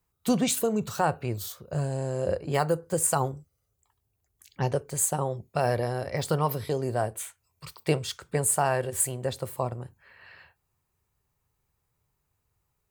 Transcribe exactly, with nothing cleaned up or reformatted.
Tudo isto foi muito rápido uh, e a adaptação, a adaptação para esta nova realidade, porque temos que pensar assim, desta forma.